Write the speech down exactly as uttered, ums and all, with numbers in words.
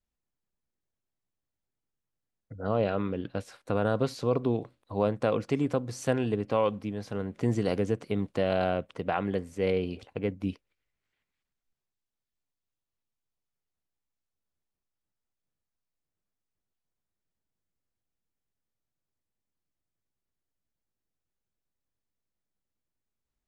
اه يا عم للاسف. طب انا بس برضو، هو انت قلت لي طب السنه اللي بتقعد دي مثلا بتنزل اجازات امتى؟ بتبقى عامله ازاي الحاجات دي؟